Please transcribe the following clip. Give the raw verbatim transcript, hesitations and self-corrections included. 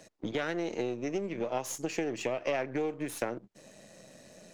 Yani, eee, dediğim gibi aslında şöyle bir şey var. Eğer gördüysen